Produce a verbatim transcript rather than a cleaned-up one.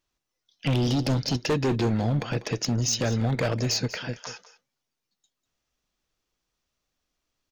L'identité des deux membres était initialement gardée secrète.